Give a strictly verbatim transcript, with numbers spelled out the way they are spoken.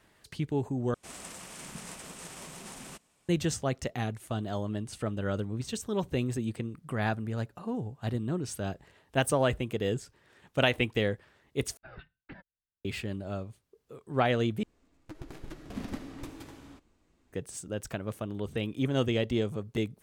people who work, they just like to add fun elements from their other movies, just little things that you can grab and be like, oh, I didn't notice that. That's all I think it is. But I think they're, it's of Riley being, it's, that's kind of a fun little thing, even though the idea of a big